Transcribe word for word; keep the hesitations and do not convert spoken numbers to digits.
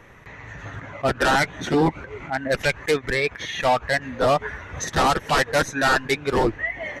A drag chute and effective brakes shortened the Starfighter's landing roll.